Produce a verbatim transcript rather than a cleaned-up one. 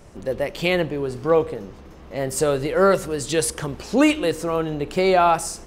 that that canopy was broken. And so the earth was just completely thrown into chaos.